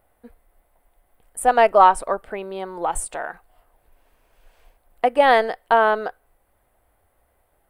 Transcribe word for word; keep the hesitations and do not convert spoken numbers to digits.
semi-gloss or premium luster. Again, um,